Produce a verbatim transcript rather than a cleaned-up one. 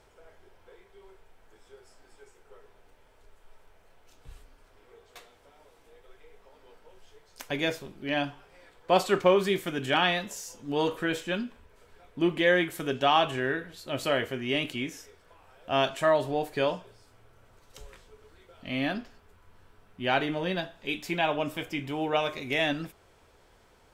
The fact that they do it is just, it's just incredible. I guess, yeah. Buster Posey for the Giants. Will Christian. Lou Gehrig for the Dodgers. I'm sorry, for the Yankees. Uh, Charles Wolfkill. And Yadi Molina. eighteen out of one fifty dual relic again.